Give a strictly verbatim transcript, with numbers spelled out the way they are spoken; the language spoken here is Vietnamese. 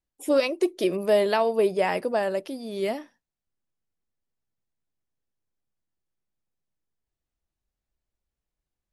Phương án tiết kiệm về lâu về dài của bà là cái gì á?